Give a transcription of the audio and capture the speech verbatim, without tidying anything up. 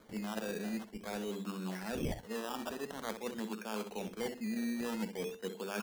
din are în spitalul Mineari. Am pregătit un raport medical complet, eu nu pot specula